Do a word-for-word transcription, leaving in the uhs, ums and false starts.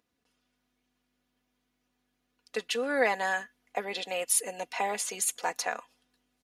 The Juurena originates in the Paresis Plateau.